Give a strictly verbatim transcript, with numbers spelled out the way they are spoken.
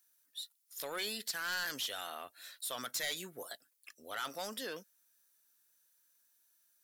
Three times, y'all. So I'm going to tell you what. What I'm going to do.